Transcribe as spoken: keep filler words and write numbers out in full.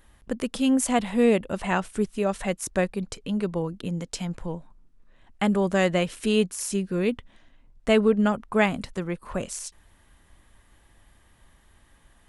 But the kings had heard of how Frithiof had spoken to Ingeborg in the temple, and although they feared Sigurd, they would not grant the request.